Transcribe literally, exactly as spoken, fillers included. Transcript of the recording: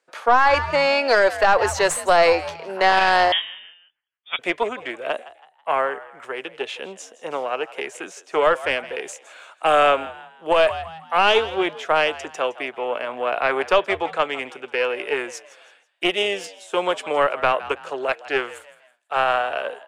pride thing, or if that was just like, nah. People who do that are great additions in a lot of cases to our fan base. Um, what I would try to tell people, and what I would tell people coming into the Bailey, is it is so much more about the collective uh,